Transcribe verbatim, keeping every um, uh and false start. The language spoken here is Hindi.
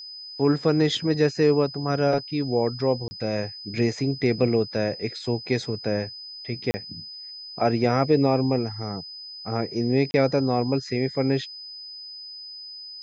फुल फर्निश्ड में जैसे हुआ तुम्हारा कि वार्डरोब होता है, ड्रेसिंग टेबल होता है, एक शोकेस होता है। ठीक है। और यहाँ पे नॉर्मल, हाँ हाँ, इनमें क्या होता है, नॉर्मल सेमी फर्निश्ड